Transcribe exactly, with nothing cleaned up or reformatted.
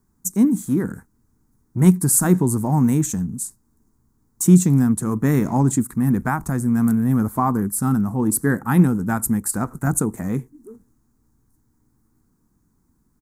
It's in here. Make disciples of all nations, teaching them to obey all that you've commanded, baptizing them in the name of the Father, the Son, and the Holy Spirit. I know that that's mixed up, but that's okay.